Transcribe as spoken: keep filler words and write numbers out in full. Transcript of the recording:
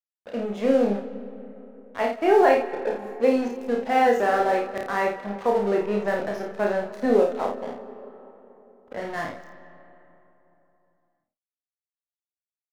in June. I feel like these two pairs are like, I can probably give them as a present to a couple. They're nice.